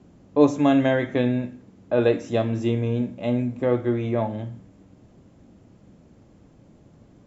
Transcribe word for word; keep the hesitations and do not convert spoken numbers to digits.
Osman Merican Alex Yam Ziming and Gregory Yong